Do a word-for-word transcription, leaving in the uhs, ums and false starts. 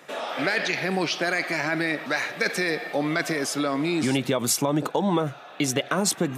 وجه مشترک همه وحدت امت اسلامی. Unity of Islamic Ummah is the aspect